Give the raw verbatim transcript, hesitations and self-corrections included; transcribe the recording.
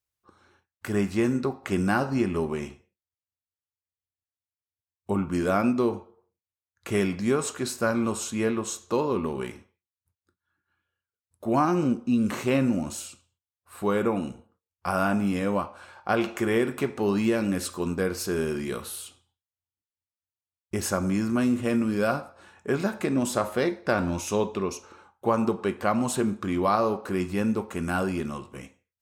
creyendo que nadie lo ve, olvidando que el Dios que está en los cielos todo lo ve. Cuán ingenuos fueron Adán y Eva al creer que podían esconderse de Dios. Esa misma ingenuidad es la que nos afecta a nosotros cuando pecamos en privado creyendo que nadie nos ve.